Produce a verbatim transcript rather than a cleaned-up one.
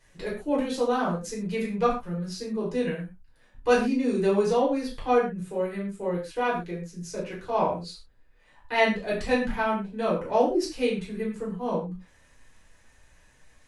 a quarter's allowance in giving Buckram a single dinner, but he knew there was always pardon for him for extravagance in such a cause, and a ten-pound note always came to him from home.